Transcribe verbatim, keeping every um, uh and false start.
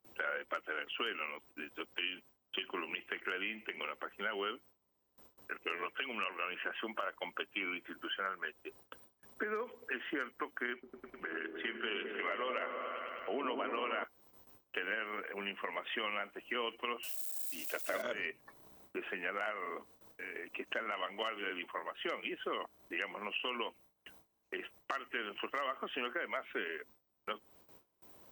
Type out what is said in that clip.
o sea, de parte del suelo. ¿no? Yo estoy, soy columnista de Clarín, tengo una página web, pero no tengo una organización para competir institucionalmente. Pero es cierto que eh, siempre se valora, o uno valora tener una información antes que otros y tratar de, de señalar eh, que está en la vanguardia de la información. Y eso, digamos, no solo es parte de nuestro trabajo, sino que además eh, no,